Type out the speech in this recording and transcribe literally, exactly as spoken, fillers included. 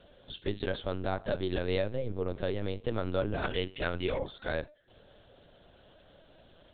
Spese la sua andata a Villaverde e involontariamente mandò all'aria il piano di Oscar.